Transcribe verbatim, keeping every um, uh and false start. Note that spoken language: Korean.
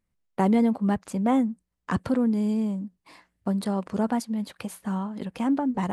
라면은 고맙지만 앞으로는 먼저 물어봐주면 좋겠어. 이렇게 한번 말,